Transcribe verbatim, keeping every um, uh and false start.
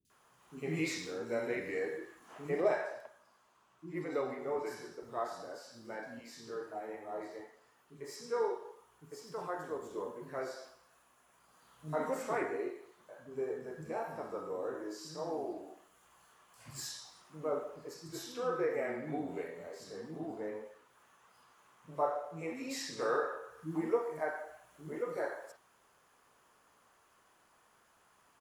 in Easter than they did in Lent. Even though we know this is the process, Lent, Easter, dying, rising, it's still, it's still hard to absorb because on Good Friday, the, the death of the Lord is so well, it's disturbing and moving, I say moving. But in Easter, we look at we look at